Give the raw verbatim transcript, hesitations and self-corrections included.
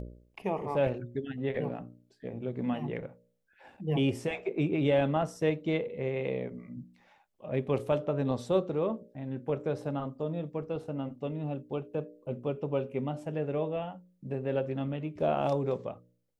Qué horror. O sea, es lo que más llega. No. Sí, es lo que más ya. llega. Ya. Y, sé que, y, y además sé que eh, hay por falta de nosotros, en el puerto de San Antonio, el puerto de San Antonio es el puerto, el puerto por el que más sale droga desde Latinoamérica a Europa.